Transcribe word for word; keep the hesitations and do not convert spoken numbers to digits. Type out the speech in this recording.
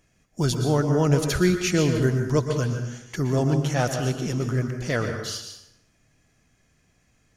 Was born one of three children, Brooklyn, to Roman Catholic immigrant parents.